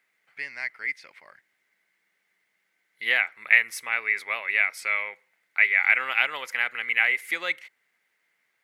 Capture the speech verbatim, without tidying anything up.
been that great so far. Yeah, and Smiley as well. Yeah, so I yeah I don't know I don't know what's gonna happen. I mean, I feel like